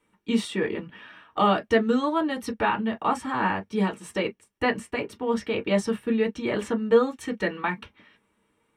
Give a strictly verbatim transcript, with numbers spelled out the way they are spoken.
i Syrien. Og da mødrene til børnene også har, de har altså stat, dansk statsborgerskab, ja, så følger de altså med til Danmark.